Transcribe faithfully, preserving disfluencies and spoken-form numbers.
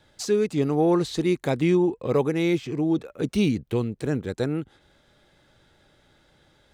سۭتۍ یِنہٕ وول سری کدیورو گنیش روٗد أتی دۄن ترٛٮ۪ن رٮ۪تن۔